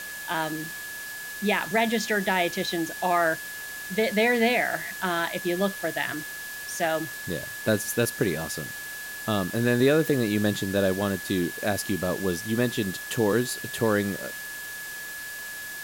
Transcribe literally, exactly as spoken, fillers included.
um, yeah, registered dietitians are, they're there uh, if you look for them. So yeah, that's that's pretty awesome. Um, and then the other thing that you mentioned that I wanted to ask you about was you mentioned tours, touring